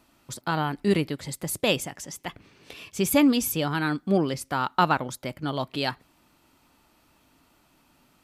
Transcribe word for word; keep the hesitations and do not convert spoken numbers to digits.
alan yrityksestä SpaceXstä. Siis sen missiohan on mullistaa avaruusteknologia